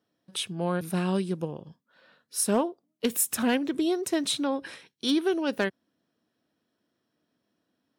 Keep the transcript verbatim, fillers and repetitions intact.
much more valuable. So it's time to be intentional, even with our